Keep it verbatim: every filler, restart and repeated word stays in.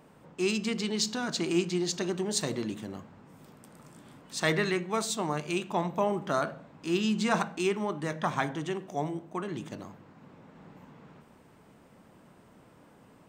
এই যে জিনিসটা আছে এই জিনিসটাকে তুমি সাইডে লিখে নাও। সাইডে লিখবার সময় এই কম্পাউন্ডটার এই যে এর মধ্যে একটা হাইড্রোজেন কম করে লিখে নাও।